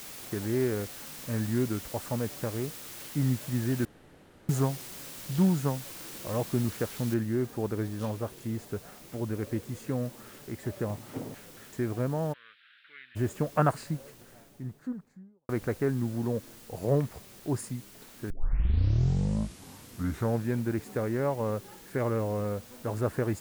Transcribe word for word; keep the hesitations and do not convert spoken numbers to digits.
Il y avait euh, un lieu de trois cents mètres carrés inutilisé depuis douze ans. douze ans. Alors que nous cherchons des lieux pour des résidences d'artistes, pour des répétitions, et cetera. C'est vraiment une gestion anarchique, une culture avec laquelle nous voulons rompre aussi. Les gens viennent de l'extérieur euh, faire leur, euh, leurs affaires ici.